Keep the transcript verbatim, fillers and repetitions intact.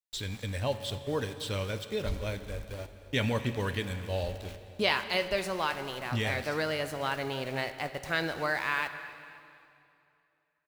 and, and to help support it. So that's good. I'm glad that uh, yeah more people are getting involved. Yeah, there's a lot of need out yes. there. There really is a lot of need, and at the time that we're at,